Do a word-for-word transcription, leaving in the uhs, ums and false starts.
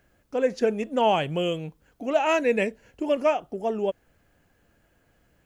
ก็เลยเชิญนิดหน่อยมึงกูเลยอ่ะไหนๆทุกคนก็กูก็รวม